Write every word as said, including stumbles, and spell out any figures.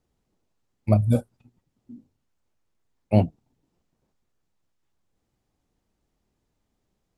Mas, né, bom,